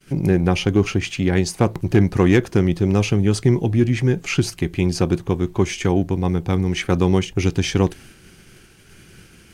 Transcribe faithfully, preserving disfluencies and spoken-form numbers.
naszego chrześcijaństwa. Tym projektem i tym naszym wnioskiem objęliśmy wszystkie pięć zabytkowych kościołów, bo mamy pełną świadomość, że te środki